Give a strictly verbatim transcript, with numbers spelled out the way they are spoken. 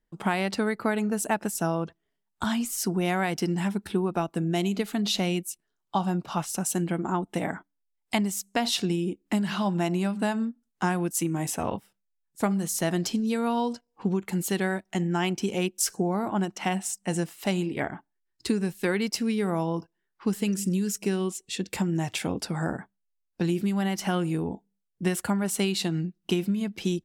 Prior to recording this episode, I swear I didn't have a clue about the many different shades of imposter syndrome out there, and especially in how many of them I would see myself. From the seventeen-year-old who would consider a ninety-eight score on a test as a failure, to the thirty-two-year-old who thinks new skills should come natural to her. Believe me when I tell you, this conversation gave me a peek